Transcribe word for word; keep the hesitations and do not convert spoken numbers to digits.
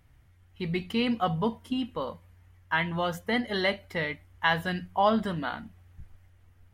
He became a bookkeeper and was then elected as an alderman.